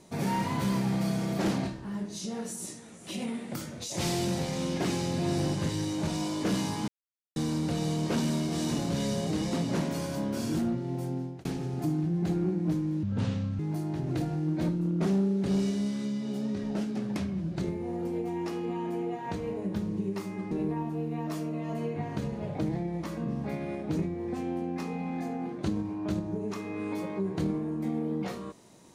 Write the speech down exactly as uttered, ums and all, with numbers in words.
I just can't change.